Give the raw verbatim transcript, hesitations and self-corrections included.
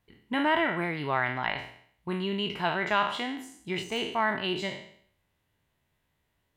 No matter where you are in life, when you need coverage options, your State Farm agent